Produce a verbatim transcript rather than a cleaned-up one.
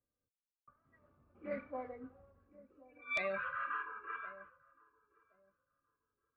You're recording. You're recording. Fail. Fail.